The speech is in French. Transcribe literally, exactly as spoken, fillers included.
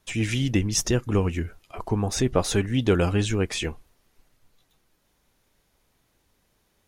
Suivit des mystères glorieux, à commencer par celui de la résurrection.